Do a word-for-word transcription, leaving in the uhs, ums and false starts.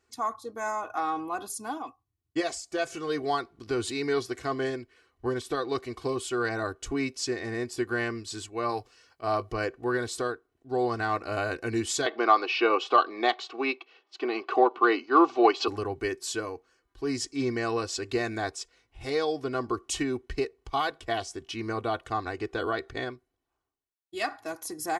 talked about, um, let us know. Yes, definitely want those emails to come in. We're going to start looking closer at our tweets and Instagrams as well. Uh, but we're going to start rolling out a, a new segment on the show starting next week. It's going to incorporate your voice a little bit. So please email us. Again, that's hail the number two pit podcast at gmail dot com. Did I get that right, Pam? Yep, that's exactly